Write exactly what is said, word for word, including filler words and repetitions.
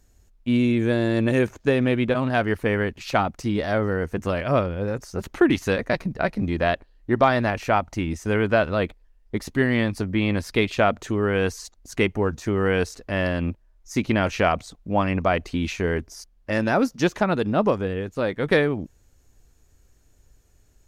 even if they maybe don't have your favorite shop tee ever, if it's like, oh, that's that's pretty sick, I can I can do that. You're buying that shop tee. So there was that like experience of being a skate shop tourist, skateboard tourist, and seeking out shops, wanting to buy t-shirts. And that was just kind of the nub of it. It's like, okay,